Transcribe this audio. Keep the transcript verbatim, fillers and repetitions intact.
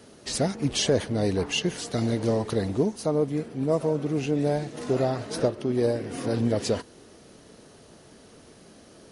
I trzech najlepszych z danego okręgu stanowi nową drużynę, która startuje w eliminacjach.